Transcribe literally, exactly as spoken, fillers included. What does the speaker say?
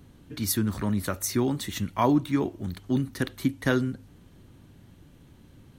die Synchronisation zwischen Audio und Untertiteln